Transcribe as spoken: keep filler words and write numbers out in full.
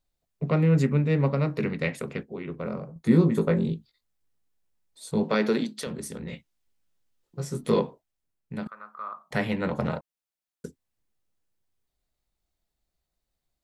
お金を自分で賄ってるみたいな人結構いるから、土曜日とかに、そう、バイトで行っちゃうんですよね。そうすると、なかなか大変なのかな。